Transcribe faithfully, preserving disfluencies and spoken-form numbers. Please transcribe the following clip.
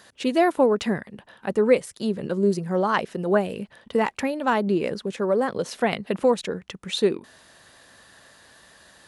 She therefore returned, at the risk even of losing her life in the way, to that train of ideas which her relentless friend had forced her to pursue.